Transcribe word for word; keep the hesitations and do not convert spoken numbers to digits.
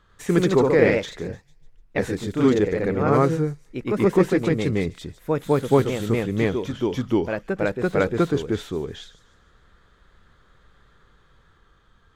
acima de qualquer ética. Essa atitude é pecaminosa e, consequentemente, fonte de sofrimento, de dor para tantas pessoas.